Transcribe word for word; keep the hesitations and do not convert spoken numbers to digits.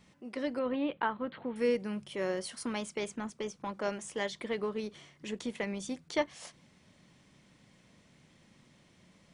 Grégory a retrouvé donc euh, sur son MySpace, myspace point com slash Grégory, je kiffe la musique.